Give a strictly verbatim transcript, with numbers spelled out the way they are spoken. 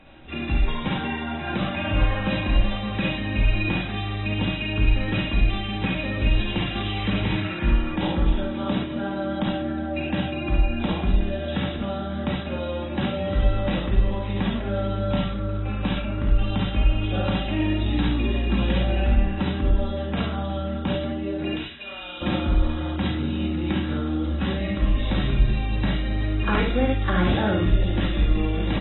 Artlist I O